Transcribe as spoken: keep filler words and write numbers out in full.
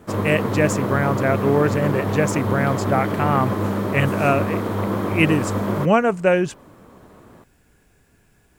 at Jesse Brown's Outdoors and at jesse browns dot com. And uh, it is one of those